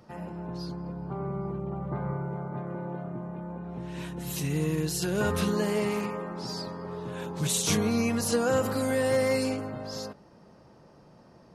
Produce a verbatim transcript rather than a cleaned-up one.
There's a place where streams of grace